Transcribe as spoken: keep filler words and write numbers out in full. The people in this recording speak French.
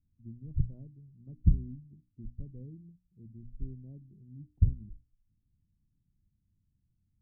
de Murtad Macleod, de Pabail et de Seonad Nequani.